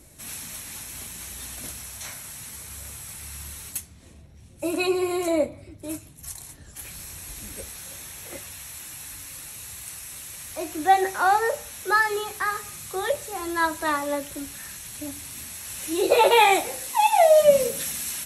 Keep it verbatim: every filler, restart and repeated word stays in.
Ik ben allemaal niet akkoord en altijd.